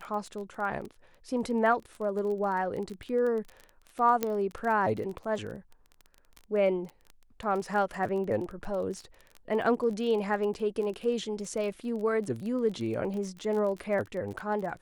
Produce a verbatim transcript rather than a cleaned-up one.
hostile triumph seemed to melt for a little while into pure fatherly pride and pleasure. When, Tom's health having been proposed, and Uncle Dean having taken occasion to say a few words of eulogy on his general character and conduct,